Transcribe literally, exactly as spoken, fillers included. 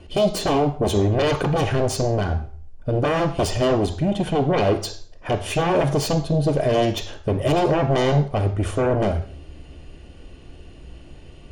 He too was a remarkably handsome man, and though his hair was beautifully white, had fewer of the symptoms of age than any old man I had before known.